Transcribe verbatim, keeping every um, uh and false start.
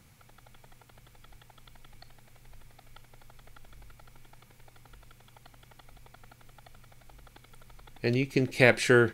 And you can capture